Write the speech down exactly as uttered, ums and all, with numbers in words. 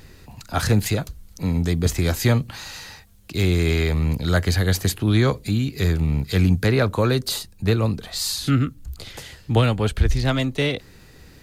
agencia de investigación eh, la que saca este estudio, y eh, el Imperial College de Londres. Uh-huh. Bueno, pues precisamente